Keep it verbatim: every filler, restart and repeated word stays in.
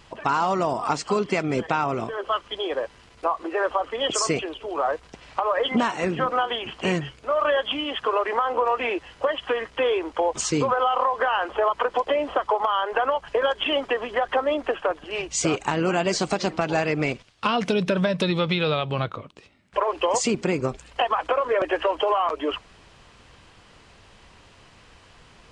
Paolo, ascolti a me, Paolo. Mi deve far finire, no, mi deve far finire, se no sì. mi censura, eh. Allora, i Ma, eh, giornalisti eh. non reagiscono, rimangono lì. Questo è il tempo sì. dove l'arroganza e la prepotenza comandano e la gente vigliaccamente sta zitta. Sì, allora adesso faccia parlare me. Altro intervento di Papiro dalla Bonaccordi. Pronto? Sì, prego. Eh, ma però mi avete tolto l'audio.